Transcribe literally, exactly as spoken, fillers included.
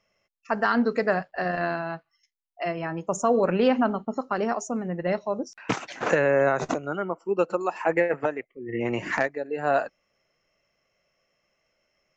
حد عنده كده آه يعني تصور ليه احنا نتفق عليها اصلا من البدايه خالص؟ آه عشان انا المفروض اطلع حاجه valuable، يعني حاجه ليها